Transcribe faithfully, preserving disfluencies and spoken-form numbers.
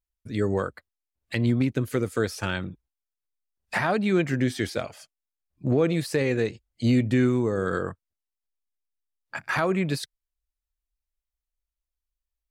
your work and you meet them for the first time, how do you introduce yourself? What do you say that you do, or how do you describe